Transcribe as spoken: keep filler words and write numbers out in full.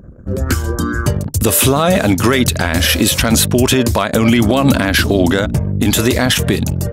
The fly and grate ash is transported by only one ash auger into the ash bin.